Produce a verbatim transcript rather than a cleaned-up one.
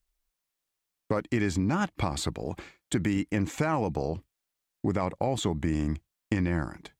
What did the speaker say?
But it is not possible to be infallible without also being inerrant.